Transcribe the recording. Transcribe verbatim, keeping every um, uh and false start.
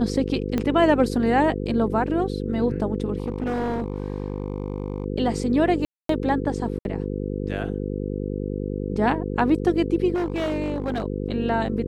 no sé, que el tema de la personalidad en los barrios me gusta mucho. Por ejemplo, la señora que pone plantas afuera. ¿Ya? ¿Ya? ¿Has visto qué típico que, bueno, en, la, en